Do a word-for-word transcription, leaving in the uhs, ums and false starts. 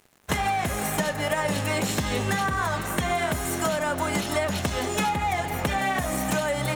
Собираю вещи, нам всем скоро будет легче. Нет, нет, строили